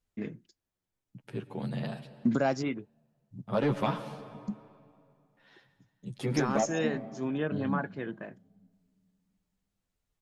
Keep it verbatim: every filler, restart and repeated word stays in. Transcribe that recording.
नहीं। फिर कौन है यार? ब्राजील। अरे वाह। क्योंकि जहां से बात। जूनियर नेमार हम्म, खेलता है।